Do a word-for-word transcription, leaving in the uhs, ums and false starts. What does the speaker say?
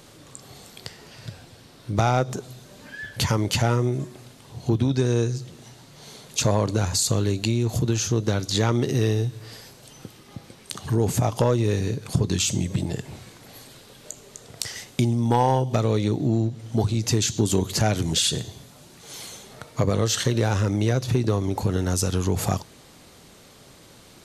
بعد کم کم حدود چهارده سالگی خودش رو در جمع رفقای خودش میبینه. این ما برای او محیطش بزرگتر میشه و براش خیلی اهمیت پیدا میکنه نظر رفقا.